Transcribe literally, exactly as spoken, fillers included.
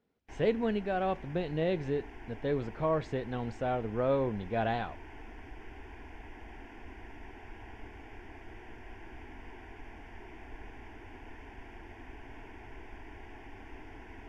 Said when he got off the Benton exit that there was a car sitting on the side of the road and he got out.